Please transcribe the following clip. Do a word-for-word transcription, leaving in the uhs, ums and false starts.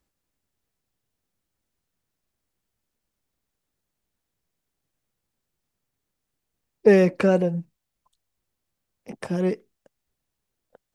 É, cara, cara,